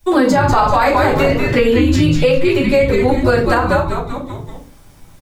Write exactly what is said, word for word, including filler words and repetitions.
म्हज्या बापाय खातीर ट्रेनीची एक तिकेट बूक करता.